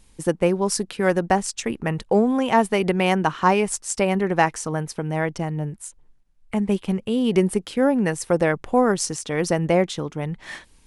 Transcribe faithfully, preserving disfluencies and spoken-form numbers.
is that they will secure the best treatment only as they demand the highest standard of excellence from their attendants, and they can aid in securing this for their poorer sisters and their children